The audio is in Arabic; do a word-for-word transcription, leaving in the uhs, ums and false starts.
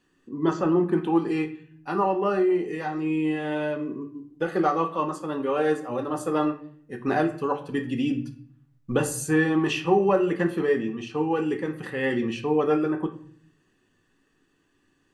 مثلا ممكن تقول ايه، انا والله يعني آم، داخل علاقه مثلا جواز، او انا مثلا اتنقلت رحت بيت جديد، بس مش هو اللي كان في بالي، مش هو اللي كان في خيالي، مش هو ده اللي انا كنت